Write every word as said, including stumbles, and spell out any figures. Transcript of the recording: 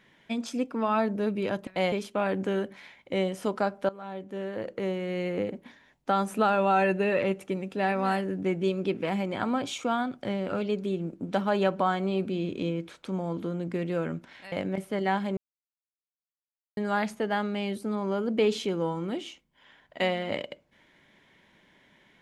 Gençlik vardı, bir ateş vardı, e, sokaktalardı, e, danslar vardı, etkinlikler Evet. vardı dediğim gibi. Hani ama şu an e, öyle değil. Daha yabani bir e, tutum olduğunu görüyorum. E, Evet. mesela hani üniversiteden mezun olalı beş yıl olmuş. Hı hı.